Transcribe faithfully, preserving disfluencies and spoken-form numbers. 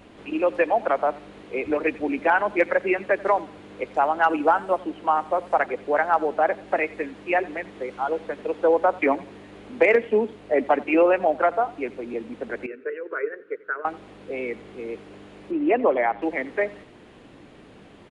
y los demócratas, eh, los republicanos y el presidente Trump estaban avivando a sus masas para que fueran a votar presencialmente a los centros de votación, versus el Partido Demócrata y el, y el vicepresidente Joe Biden, que estaban eh, eh, pidiéndole a su gente